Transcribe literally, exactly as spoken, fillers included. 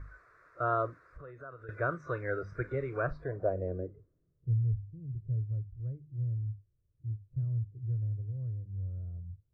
um, plays out of the gunslinger, the spaghetti western dynamic in this scene, because like right when he's challenged, you're a Mandalorian, you're um,